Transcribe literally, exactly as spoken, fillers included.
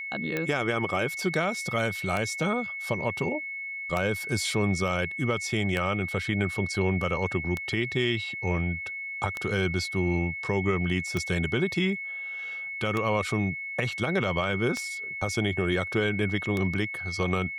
Adios. Ja, wir haben Ralf zu Gast, Ralf Leister von Otto. Ralf ist schon seit über zehn Jahren in verschiedenen Funktionen bei der Otto Group tätig und aktuell bist du Program Lead Sustainability. Da du aber schon echt lange dabei bist, hast du nicht nur die aktuellen Entwicklungen im Blick, sondern